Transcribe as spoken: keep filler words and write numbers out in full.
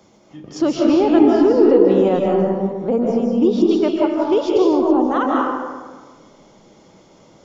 zur schweren Sünde werden, wenn sie wichtige Verpflichtungen vernachlässigen.